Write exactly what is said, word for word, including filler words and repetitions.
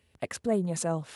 Explain yourself.